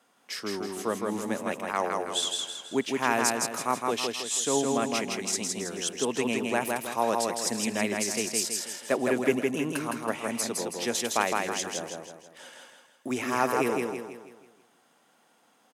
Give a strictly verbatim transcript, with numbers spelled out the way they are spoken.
True for a movement like ours, which has accomplished so much in recent years, building a left politics in the United States that would have been incomprehensible just five years ago. We have a